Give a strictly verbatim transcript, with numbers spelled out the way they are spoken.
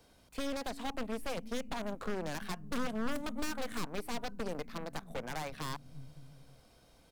ที่น่าจะชอบเป็นพิเศษที่ตอนกลางคืนนะคะเตียงนุ่มมากๆเลยค่ะไม่ทราบว่าเตียงเนี่ยทำมาจากขนอะไรคะ